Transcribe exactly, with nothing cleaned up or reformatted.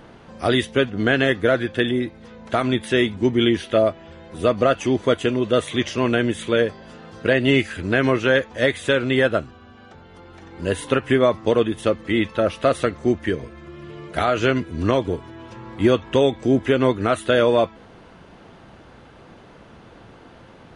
ali ispred mene graditelji tamnice i gubilišta, za braću uhvaćenu da slično ne misle, pre njih ne može ekser ni jedan. Nestrpljiva porodica pita šta sam kupio. Kažem mnogo, i od tog kupljenog nastaje ova